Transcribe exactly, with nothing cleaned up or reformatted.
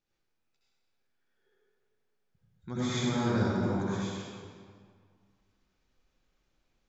Максимальная громкость